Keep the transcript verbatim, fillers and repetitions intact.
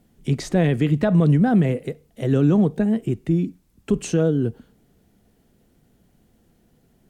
et que c'était un véritable monument, mais elle a longtemps été toute seule.